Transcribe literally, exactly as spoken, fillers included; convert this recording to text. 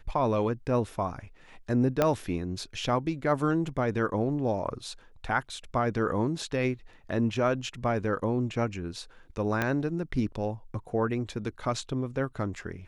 Apollo at Delphi, and the Delphians shall be governed by their own laws, taxed by their own state, and judged by their own judges, the land and the people according to the custom of their country.